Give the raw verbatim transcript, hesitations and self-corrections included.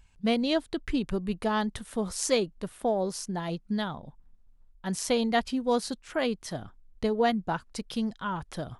Many of the people began to forsake the false knight now, and saying that he was a traitor, they went back to King Arthur